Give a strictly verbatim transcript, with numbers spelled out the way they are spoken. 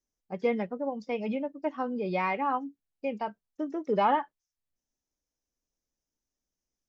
Ở trên là có cái bông sen, ở dưới nó có cái thân dài dài đó không, cái người ta tước tước từ đó đó.